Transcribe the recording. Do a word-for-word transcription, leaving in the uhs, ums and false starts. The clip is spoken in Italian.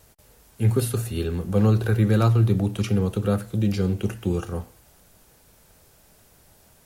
In questo film va inoltre rivelato il debutto cinematografico di John Turturro.